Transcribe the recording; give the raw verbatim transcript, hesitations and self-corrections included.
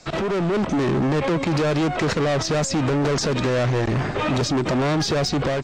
पूरे मुल्क में नोटों की जारियत के खिलाफ सियासी दंगल सज गया है, जिसमें तमाम सियासी पार्टी